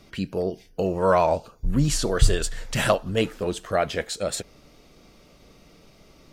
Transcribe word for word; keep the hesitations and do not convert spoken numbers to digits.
people overall resources to help make those projects uh,